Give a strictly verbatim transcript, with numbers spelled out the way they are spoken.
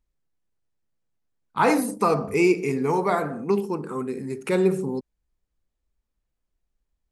عايز طب ايه اللي هو بقى ندخل او ن- نتكلم في موضوع.